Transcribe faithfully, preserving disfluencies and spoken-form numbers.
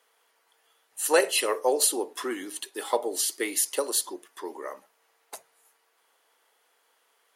Fletcher also approved the Hubble Space Telescope program.